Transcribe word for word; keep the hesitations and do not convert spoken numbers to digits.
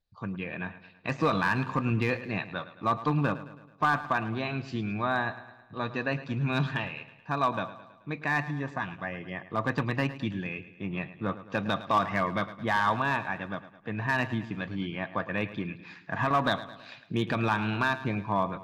คนเยอะนะไอ้ส่วนร้านคนเยอะเนี่ยแบบเราต้องแบบฟาดฟันแย่งชิงว่าเราจะได้กินเมื่อไหร่ถ้าเราแบบไม่กล้าที่จะสั่งไปอย่างเงี้ยเราก็จะไม่ได้กินเลยอย่างเงี้ยแบบจะแบบต่อแถวแบบยาวมากอาจจะแบบเป็นห้านาทีสิบนาทีอย่างเงี้ยกว่าจะได้กินแต่ถ้าเราแบบมีกำลังมากเพียงพอแบบ